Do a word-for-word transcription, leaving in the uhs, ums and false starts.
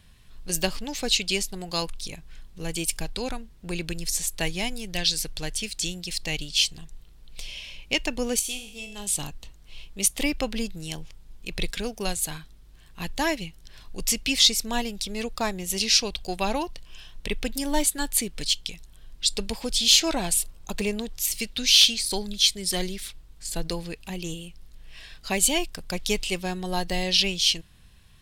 вздохнув о чудесном уголке, владеть которым были бы не в состоянии, даже заплатив деньги вторично. Это было семь дней назад. Мистрей побледнел и прикрыл глаза, а Тави, уцепившись маленькими руками за решетку ворот, приподнялась на цыпочки, чтобы хоть еще раз оглянуть цветущий солнечный залив Садовой аллеи. Хозяйка, кокетливая молодая женщина,